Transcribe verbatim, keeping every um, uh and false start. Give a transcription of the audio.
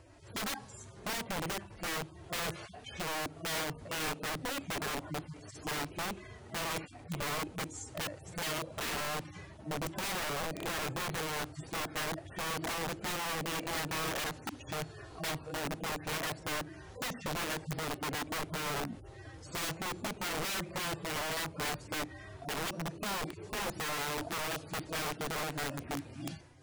So that's one kind of active uh, section of a thinking about context making, and you know, it's uh, still uh, the final uh, video to start with, and uh, the final video of a feature of uh, the thinking as a feature that is developed in the program. So I think people are very careful about that, so uh, what the thing is also uh, to start with all of the thinking.